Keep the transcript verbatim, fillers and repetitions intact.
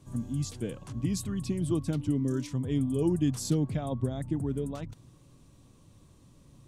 from Eastvale. These three teams will attempt to emerge from a loaded SoCal bracket where they're likely